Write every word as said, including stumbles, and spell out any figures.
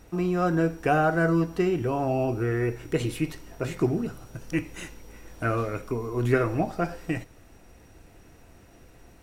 Mignonne Carlotte est longue. Puis ainsi de suite, jusqu'au bout. Là. Alors, on dirait un moment, ça.